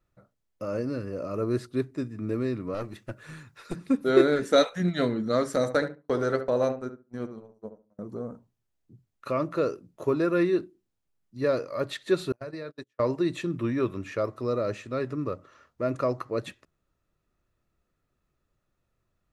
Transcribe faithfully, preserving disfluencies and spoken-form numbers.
Aynen ya, arabesk rap de dinlemeyelim abi ya. Evet, sen dinliyor muydun abi? Sen sanki Kolera falan da dinliyordun o zamanlar, değil mi? Kanka kolerayı, ya açıkçası her yerde çaldığı için duyuyordun. Şarkılara aşinaydım da ben kalkıp açıp